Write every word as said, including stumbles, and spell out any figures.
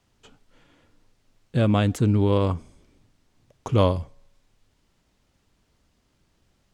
Er meinte nur: Klar.